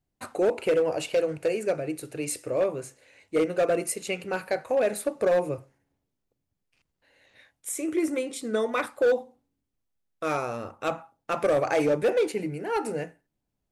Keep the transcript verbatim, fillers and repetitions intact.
marcou, porque eram, acho que eram três gabaritos ou três provas, e aí no gabarito você tinha que marcar qual era a sua prova. Simplesmente não marcou a, a, a prova. Aí, obviamente, eliminado, né?